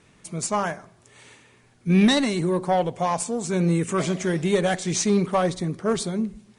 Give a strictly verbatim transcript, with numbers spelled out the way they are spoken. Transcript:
Messiah. Many who are called apostles in the first century A D had actually seen Christ in person.